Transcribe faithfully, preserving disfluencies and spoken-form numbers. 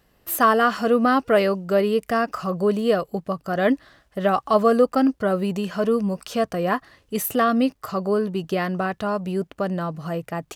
प्रयोगशालाहरूमा प्रयोग गरिएका खगोलीय उपकरण र अवलोकन प्रविधिहरू मुख्यतया इस्लामिक खगोल विज्ञानबाट व्युत्पन्न भएका थिए।